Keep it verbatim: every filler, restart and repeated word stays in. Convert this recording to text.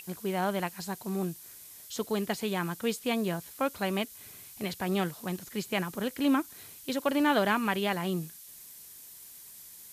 el cuidado de la casa común. Su cuenta se llama Christian Youth for Climate, en español Juventud Cristiana por el Clima, y su coordinadora María Laín.